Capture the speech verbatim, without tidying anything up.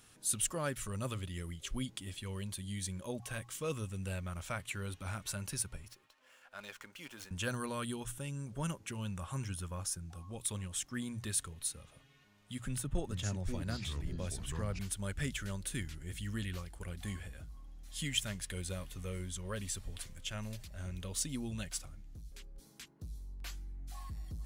Subscribe for another video each week if you're into using old tech further than their manufacturers perhaps anticipated. And if computers in general are your thing, why not join the hundreds of us in the What's on Your Screen Discord server. You can support the channel financially by subscribing to my Patreon too if you really like what I do here. Huge thanks goes out to those already supporting the channel, and I'll see you all next time.